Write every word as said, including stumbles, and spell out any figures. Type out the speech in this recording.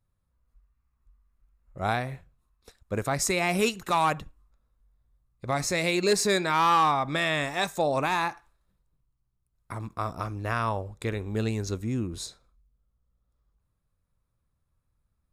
Right? But if I say I hate God, if I say, hey, listen, ah, man, F all that, I'm, I'm now getting millions of views.